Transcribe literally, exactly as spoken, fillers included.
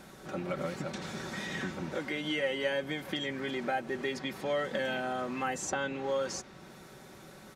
dando la cabeza. Okay, yeah, yeah, I've been feeling really bad the days before. Uh, my son was